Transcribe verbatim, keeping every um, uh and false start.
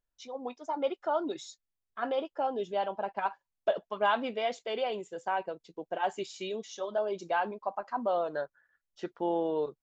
tinham muitos americanos. Americanos vieram para cá para viver a experiência, saca? Tipo, para assistir um show da Lady Gaga em Copacabana. Tipo,